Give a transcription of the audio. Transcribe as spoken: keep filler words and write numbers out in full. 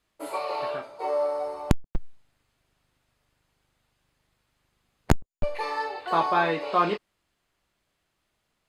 นะครับต่อไปตอนนี้